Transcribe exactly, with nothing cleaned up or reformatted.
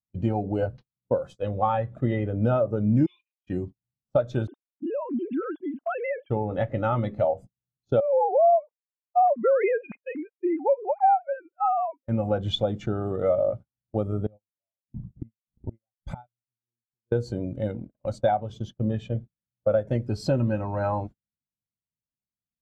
to deal with first? And why create another new issue such as New Jersey's financial and economic health? So, oh, very interesting to see what will happen um, in the legislature, uh, whether they'll pass this and, and establish this commission. But I think the sentiment around